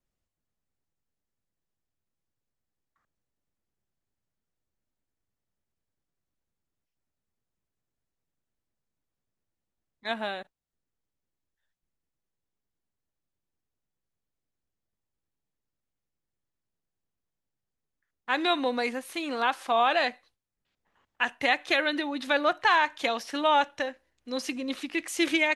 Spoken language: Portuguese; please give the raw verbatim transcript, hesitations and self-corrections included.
Aham. Ah, meu amor, mas assim, lá fora, até a Carrie Underwood vai lotar, que é o se lota. Não significa que se vier